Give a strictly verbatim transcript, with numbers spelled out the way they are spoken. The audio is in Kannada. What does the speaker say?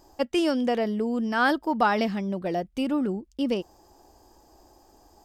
ಪ್ರತಿಯೊಂದರಲ್ಲೂ ನಾಲ್ಕು ಬಾಳೆಹಣ್ಣುಗಳ ತಿರುಳು ಇವೆ.